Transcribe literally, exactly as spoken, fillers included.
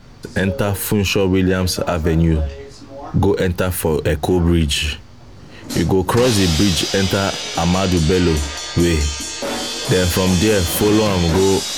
Enter Funshaw Williams Avenue. Go enter for Echo Bridge. You go cross the bridge, enter Ahmadu Bello Way. Then from there, follow and go